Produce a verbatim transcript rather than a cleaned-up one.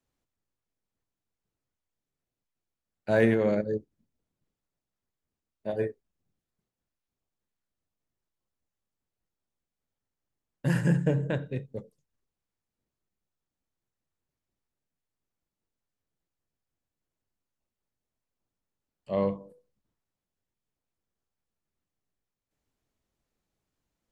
ايوه ايوه ايوه. أيوة. اه